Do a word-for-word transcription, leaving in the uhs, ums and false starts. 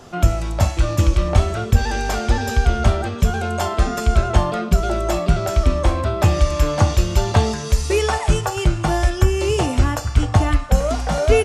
Bila ingin melihat ikan di